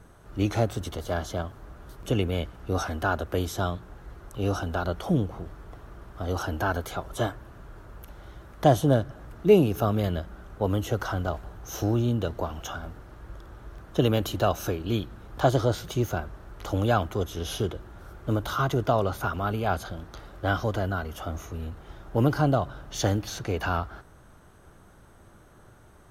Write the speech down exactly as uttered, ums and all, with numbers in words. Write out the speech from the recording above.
离开自己的家乡，这里面有很大的悲伤，也有很大的痛苦啊，有很大的挑战。但是呢，另一方面呢，我们却看到福音的广传。这里面提到腓利，他是和司提反同样做执事的，那么他就到了撒玛利亚城，然后在那里传福音。我们看到神赐给他